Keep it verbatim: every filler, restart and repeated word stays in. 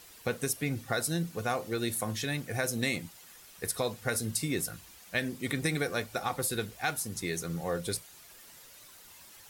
But this being present without really functioning, it has a name. It's called presenteeism. And you can think of it like the opposite of absenteeism, or just